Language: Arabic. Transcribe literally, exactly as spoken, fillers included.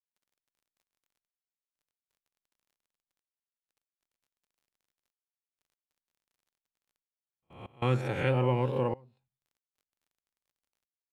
آه، السباحين أربع مرات ورا بعض.